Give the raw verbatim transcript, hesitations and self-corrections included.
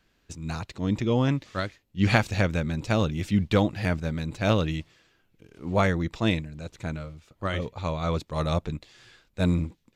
is not going to go in. Correct. You have to have that mentality. If you don't have that mentality, why are we playing? Or that's kind of right. how, how I was brought up. And then